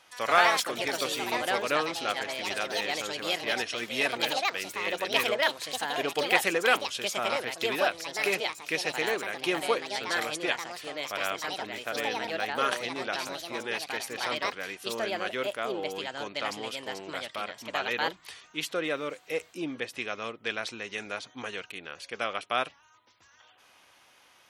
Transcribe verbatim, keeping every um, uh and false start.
Torrás, conciertos y fogueróns, la festividad de San Sebastián es hoy viernes veinte de enero. ¿Pero por qué celebramos esta festividad? ¿Qué, qué se celebra? ¿Quién fue San Sebastián? Para profundizar en la imagen y las acciones que este santo realizó en Mallorca, hoy contamos con Gaspar Valero, historiador e investigador de las leyendas mallorquinas. ¿Qué tal, Gaspar?